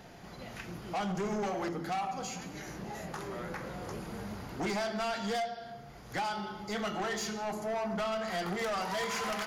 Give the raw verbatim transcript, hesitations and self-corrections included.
undo what we've accomplished. We have not yet gotten immigration reform done, and we are a nation of